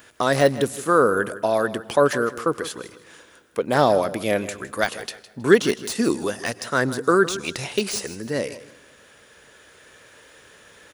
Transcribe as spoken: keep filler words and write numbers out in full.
I had deferred our departure purposely, but now I began to regret it. Bridget, too, at times urged me to hasten the day.